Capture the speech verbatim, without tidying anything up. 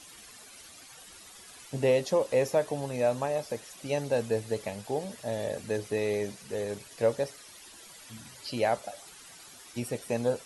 De hecho, esa comunidad maya se extiende desde Cancún, eh, desde, de- creo que es Chiapas, y se extiende